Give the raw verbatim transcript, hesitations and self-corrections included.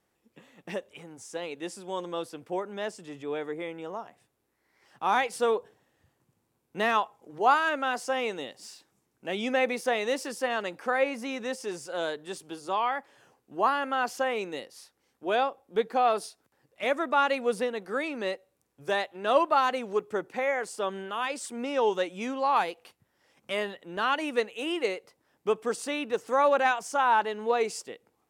Insane. This is one of the most important messages you'll ever hear in your life. All right, so now, why am I saying this? Now, you may be saying, this is sounding crazy. This is uh, just bizarre. Why am I saying this? Well, because everybody was in agreement that nobody would prepare some nice meal that you like and not even eat it, but proceed to throw it outside and waste it.